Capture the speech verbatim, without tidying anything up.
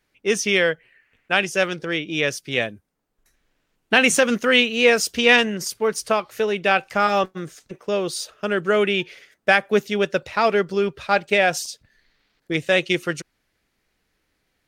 is here. ninety-seven point three E S P N. ninety-seven point three E S P N, sports talk philly dot com. Close, Hunter Brody, back with you with the Powder Blue podcast. We thank you for joining.